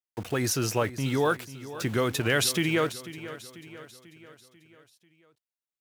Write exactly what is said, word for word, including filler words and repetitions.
places like New York to go to their studio.